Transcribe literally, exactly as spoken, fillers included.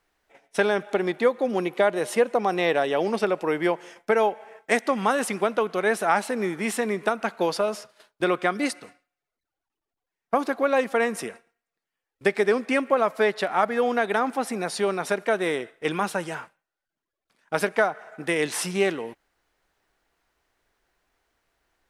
Se les permitió comunicar de cierta manera y a uno se le prohibió, pero estos más de cincuenta autores hacen y dicen y tantas cosas de lo que han visto. ¿Sabe usted cuál es la diferencia? De que de un tiempo a la fecha ha habido una gran fascinación acerca de el más allá, acerca del cielo.